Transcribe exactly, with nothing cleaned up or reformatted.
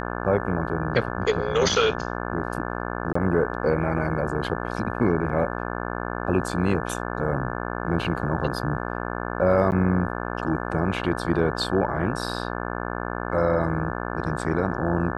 Balken und den... Ich hab genuschelt. Die haben ge äh, nein, nein, also ich habe nur ja, halluziniert. Ähm, Menschen können auch halluzinieren. Ähm, gut, dann steht es wieder zwei eins ähm, mit den Fehlern und